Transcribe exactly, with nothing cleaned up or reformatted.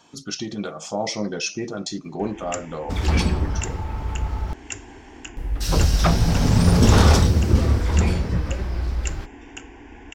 Es besteht in der Erforschung der spätantiken Grundlagen der europäischen Kultur.